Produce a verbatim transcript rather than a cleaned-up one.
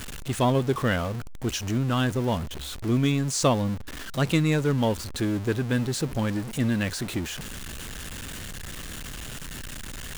He followed the crowd, which drew nigh the lodges, gloomy and sullen, like any other multitude that had been disappointed in an execution.